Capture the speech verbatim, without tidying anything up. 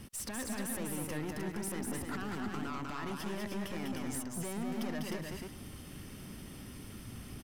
Start by saving thirty-three percent with Prime on our body care and candles. Then get a fifth.